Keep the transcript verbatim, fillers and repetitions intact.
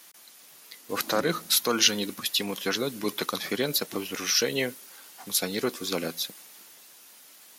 Во-вторых, столь же недопустимо утверждать, будто Конференция по разоружению функционирует в изоляции.